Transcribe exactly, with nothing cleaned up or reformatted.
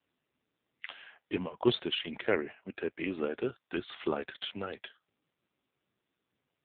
Im August erschien Carey mit der B-Seite "This Flight Tonight".